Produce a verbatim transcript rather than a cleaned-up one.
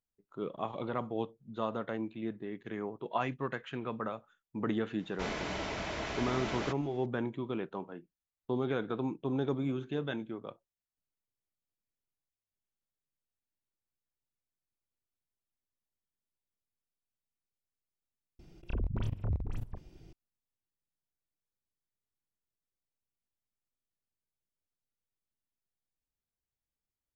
एक, आ- अगर आप बहुत ज्यादा टाइम के लिए देख रहे हो तो आई प्रोटेक्शन का बड़ा बढ़िया फीचर है उसमें। तो मैं सोच रहा हूँ वो बेनक्यू का लेता हूँ भाई। तुम्हें क्या लगता है, तुम तुमने कभी यूज किया बेनक्यू का?